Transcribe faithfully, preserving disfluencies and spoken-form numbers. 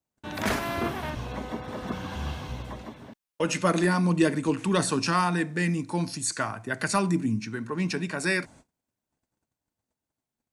Oggi parliamo di agricoltura sociale e beni confiscati. A Casal di Principe, in provincia di Caserta,